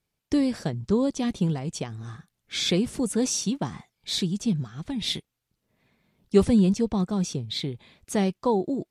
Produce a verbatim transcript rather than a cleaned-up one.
对很多家庭来讲啊，谁负责洗碗是一件麻烦事。有份研究报告显示，在购物